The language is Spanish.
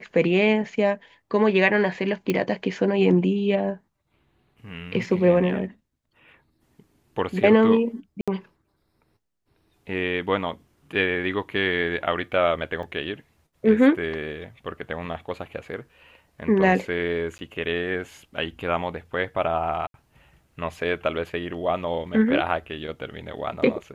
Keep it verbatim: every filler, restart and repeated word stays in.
experiencia, cómo llegaron a ser los piratas que son hoy en día. Mm, Es qué súper bueno, la genial. verdad. Por Bueno, cierto, mi- dime. eh, bueno, te digo que ahorita me tengo que ir, Ujú, este, porque tengo unas cosas que hacer. dale. Entonces, si querés, ahí quedamos después para, no sé, tal vez seguir jugando o me Ujú. esperas a que yo termine jugando, no sé.